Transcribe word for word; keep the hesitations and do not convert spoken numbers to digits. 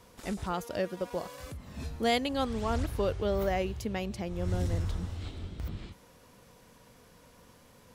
and pass over the block. Landing on one foot will allow you to maintain your momentum.